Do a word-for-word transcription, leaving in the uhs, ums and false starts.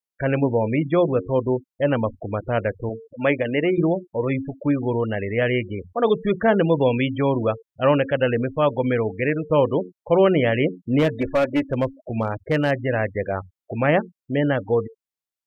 kane muthomi Njorua tondu ena mabuku matandatu maiganĩrĩirwo oro ibuku igũrũ na rĩrĩa rĩngĩ. Ona gũtuĩka nĩ muthomi Njorua aroneka ndarĩ mĩbango mĩrũngĩrĩru tondu korwo nĩ arĩ nĩ angĩbangĩte mabuku make na njĩra njega. Kumaya mena ngothi